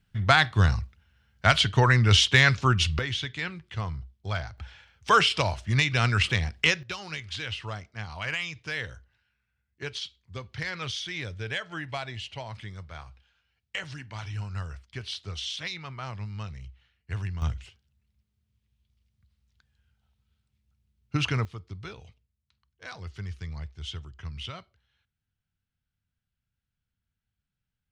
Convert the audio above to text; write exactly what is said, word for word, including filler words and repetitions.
background. That's according to Stanford's Basic Income Lab. First off, you need to understand, it don't exist right now. It ain't there. It's the panacea that everybody's talking about. Everybody on earth gets the same amount of money every month. Who's going to foot the bill? Well, if anything like this ever comes up,